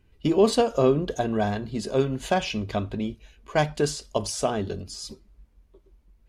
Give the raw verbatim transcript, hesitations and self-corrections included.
He also owned and ran his own fashion company, Practice of Silence.